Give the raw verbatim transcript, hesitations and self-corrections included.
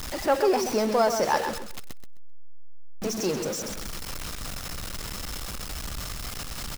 Creo que ya es tiempo de hacer algo distintos.